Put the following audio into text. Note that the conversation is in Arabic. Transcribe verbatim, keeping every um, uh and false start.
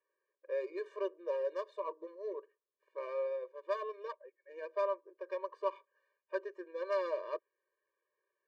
يفرض نفسه على الجمهور. ففعلا لا، يعني هي فعلا انت كلامك صح، حته ان انا